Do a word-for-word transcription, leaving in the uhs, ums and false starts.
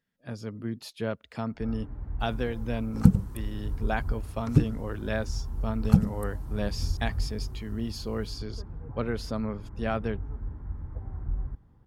as a bootstrapped company, other than the lack of funding or less funding or less access to resources? What are some of the other